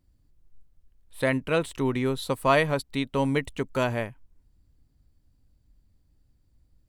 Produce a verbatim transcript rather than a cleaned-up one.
Central studio ਸਫਾਏ ਹਸਤੀ ਤੋਂ ਮਿਟ ਚੁੱਕਾ ਹੈ.